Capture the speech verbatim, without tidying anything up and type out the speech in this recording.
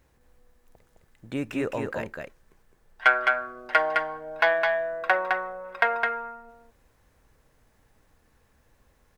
琉球音階。